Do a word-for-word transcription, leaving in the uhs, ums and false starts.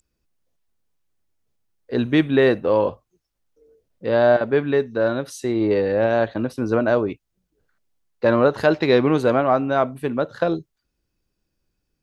البيبليد، اه. يا بيبليد ده نفسي، يا كان نفسي من زمان قوي. كان ولاد خالتي جايبينه زمان وقعدنا نلعب بيه في المدخل.